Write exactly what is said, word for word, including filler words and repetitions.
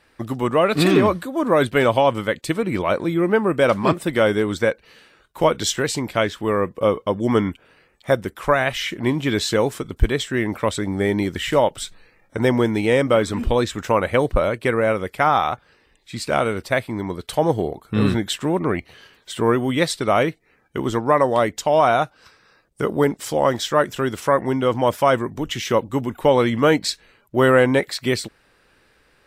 Goodwood Road. I tell mm. you what, Goodwood Road's been a hive of activity lately. You remember about a month ago there was that quite distressing case where a, a, a woman had the crash and injured herself at the pedestrian crossing there near the shops, and then when the Ambos and police were trying to help her, get her out of the car, she started attacking them with a tomahawk. Mm. It was an extraordinary story. Well, yesterday it was a runaway tyre that went flying straight through the front window of my favourite butcher shop, Goodwood Quality Meats, where our next guest